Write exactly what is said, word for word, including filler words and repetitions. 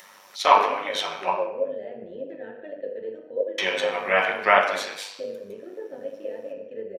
South Korea some demographic practices.